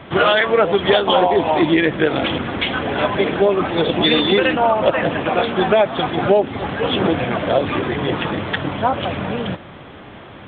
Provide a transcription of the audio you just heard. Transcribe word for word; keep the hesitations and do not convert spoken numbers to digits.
Non è pure studiato la vestire, a piccolo che sono la scusaccia, un po'